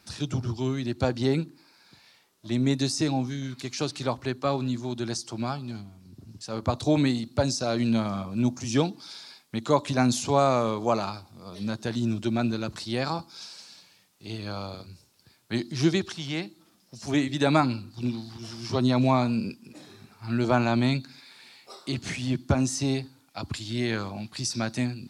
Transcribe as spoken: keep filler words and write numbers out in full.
très douloureux, il n'est pas bien. Les médecins ont vu quelque chose qui ne leur plaît pas au niveau de l'estomac. Une, ils ne savent pas trop, mais ils pensent à une, une occlusion. Mais quoi qu'il en soit, euh, voilà, Nathalie nous demande la prière. Et, euh, mais je vais prier. Vous pouvez évidemment, vous vous, vous joignez à moi en, en levant la main. Et puis pensez à prier, on prie ce matin,